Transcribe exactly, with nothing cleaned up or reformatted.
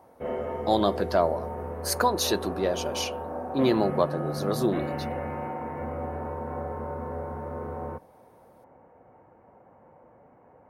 Ona pytała: skąd się tu bierzesz? I nie mogła tego zrozumieć.